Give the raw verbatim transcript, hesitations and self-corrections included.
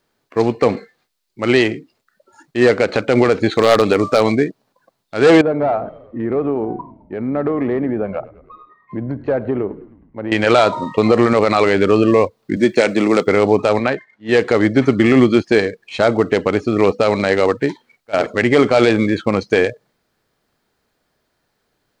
ప్రభుత్వం మళ్ళీ ఈ యొక్క చట్టం కూడా తీసుకురావడం జరుగుతూ ఉంది. అదేవిధంగా ఈరోజు ఎన్నడూ లేని విధంగా విద్యుత్ ఛార్జీలు మరి ఈ నెల తొందరలోనే ఒక నాలుగైదు రోజుల్లో విద్యుత్ ఛార్జీలు కూడా పెరగబోతా ఉన్నాయి. ఈ యొక్క విద్యుత్ బిల్లులు చూస్తే షాక్ కొట్టే పరిస్థితులు వస్తూ ఉన్నాయి. కాబట్టి మెడికల్ కాలేజీని తీసుకొని వస్తే